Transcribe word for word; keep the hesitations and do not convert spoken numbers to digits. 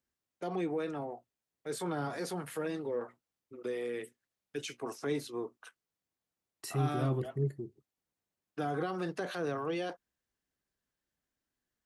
Está muy bueno. Es una, es un framework de, hecho por Facebook. Sí, Ah, claro, por Facebook. la gran ventaja de React